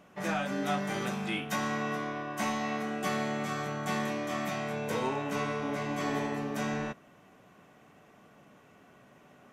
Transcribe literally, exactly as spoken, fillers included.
got nothing to D.